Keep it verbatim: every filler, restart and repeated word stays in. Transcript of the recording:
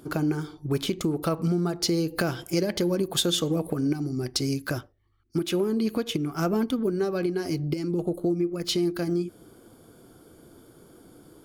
kana bwe kituuka mu mateeka era tewali kusosolwa kwonna mu mateeka. Mu kiwandiiko kino abantu bonna balina eddembe okukuumibwa kyenkanyi.